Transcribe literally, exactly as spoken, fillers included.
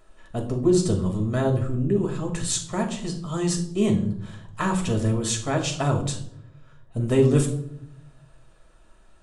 at the wisdom of a man who knew how to scratch his eyes in after they were scratched out, and they lift